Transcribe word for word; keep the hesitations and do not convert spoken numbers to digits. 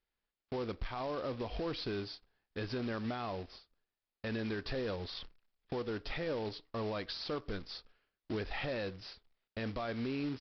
For the power of the horses is in their mouths and in their tails. For their tails are like serpents with heads, and by means